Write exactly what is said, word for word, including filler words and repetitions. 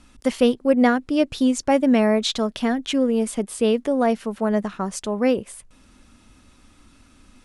The fate would not be appeased by the marriage till Count Julius had saved the life of one of the hostile race.